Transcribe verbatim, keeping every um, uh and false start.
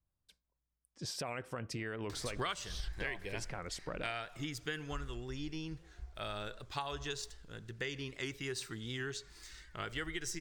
Sonic Frontier looks like Russian. There you go. It's kind of spread out. Uh, he's been one of the leading uh, apologists, uh, debating atheists for years. Uh, if you ever get to see